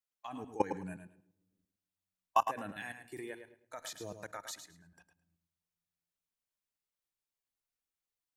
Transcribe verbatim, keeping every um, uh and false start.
Anu Koivunen. Atenan äänikirja kaksituhattakaksikymmentä.